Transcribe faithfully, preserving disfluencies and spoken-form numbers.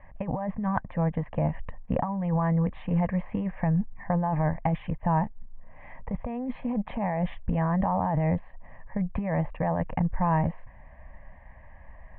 It was not George's gift, the only one which she had received from her lover, as she thought. The thing she had cherished beyond all others, her dearest relic and prize.